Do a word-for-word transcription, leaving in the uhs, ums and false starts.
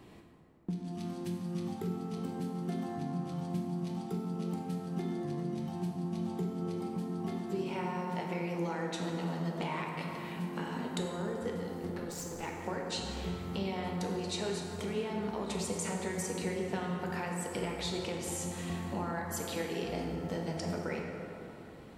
We have a very large window in the back uh, door that goes to the back porch, and we chose three M Ultra six hundred security foam because it actually gives more security in the event of a break.